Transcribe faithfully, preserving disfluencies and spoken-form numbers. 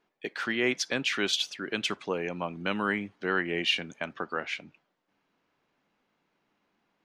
It creates interest through interplay among memory, variation, and progression.